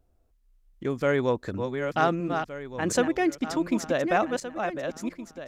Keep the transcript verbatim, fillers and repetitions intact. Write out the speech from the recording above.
You're very welcome. Well, we're um, very welcome. And so we're going to be talking today about